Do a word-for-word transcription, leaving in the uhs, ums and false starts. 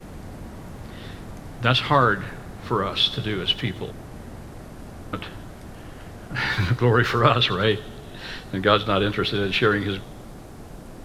That's hard for us to do as people. But glory for us, right? And God's not interested in sharing his